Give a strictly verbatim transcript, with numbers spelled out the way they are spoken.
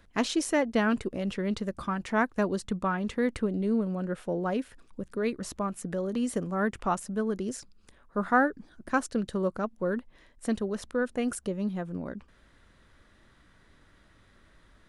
As she sat down to enter into the contract that was to bind her to a new and wonderful life, with great responsibilities and large possibilities, her heart, accustomed to look upward, sent a whisper of thanksgiving heavenward.